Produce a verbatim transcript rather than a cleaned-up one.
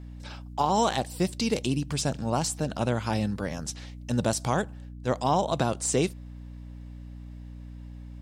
All at fifty to eighty percent less than other high-end brands. And the best part? They're all about safe,